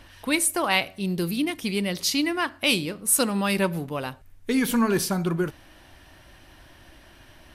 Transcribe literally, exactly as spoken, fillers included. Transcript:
Questo è Indovina chi viene al cinema e io sono Moira Bubola. E io sono Alessandro Bertone.